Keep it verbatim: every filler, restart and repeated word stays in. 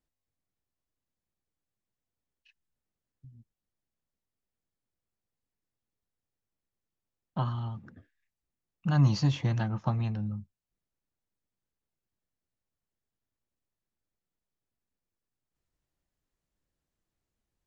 啊，那你是学哪个方面的呢？